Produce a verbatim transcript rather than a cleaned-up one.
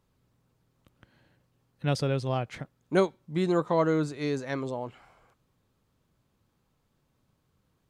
And also, there's a lot of... Tra- nope. Beating the Ricardos is Amazon.